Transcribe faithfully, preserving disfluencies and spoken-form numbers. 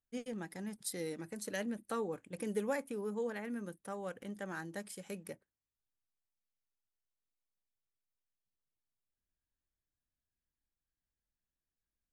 ليه ما كانتش ما كانش العلم اتطور؟ لكن دلوقتي وهو العلم متطور انت ما عندكش حجة.